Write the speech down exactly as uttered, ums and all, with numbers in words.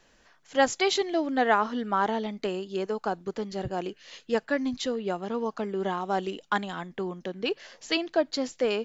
ఫ్రస్ట్రేషన్‌లో ఉన్న రాహుల్ మారాలంటే ఏదో ఒక అద్భుతం జరగాలి. ఎక్కడి నుంచో ఎవరో ఒకళ్ళు రావాలి అని అంటూ ఉంటుంది. సీన్ కట్ చేస్తే